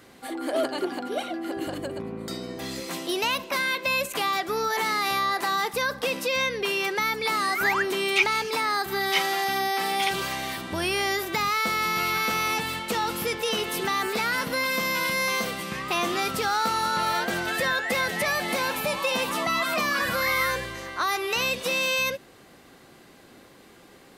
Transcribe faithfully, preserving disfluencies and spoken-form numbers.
İnek kardeş gel buraya, daha çok küçüğüm, büyümem lazım, büyümem lazım. Bu yüzden çok süt içmem lazım. Hem de çok, çok çok çok çok süt içmem lazım. Anneciğim.